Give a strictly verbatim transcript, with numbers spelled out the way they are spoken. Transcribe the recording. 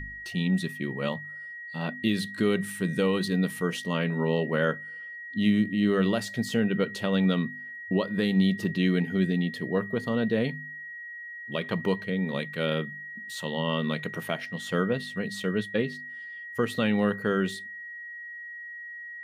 teams, if you will, uh, is good for those in the first line role where you you are less concerned about telling them what they need to do and who they need to work with on a day, like a booking, like a salon, like a professional service, right? Service-based. First line workers,